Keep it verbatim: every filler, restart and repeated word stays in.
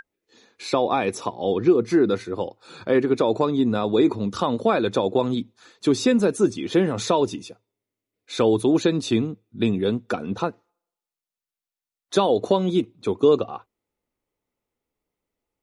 烧艾草热炙的时候，哎，这个赵匡胤呢，唯恐烫坏了赵光义，就先在自己身上烧几下，手足深情，令人感叹。赵匡胤就哥哥啊，